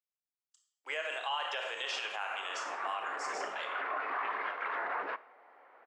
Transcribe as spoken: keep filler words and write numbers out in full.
We have an odd definition of happiness in modern society.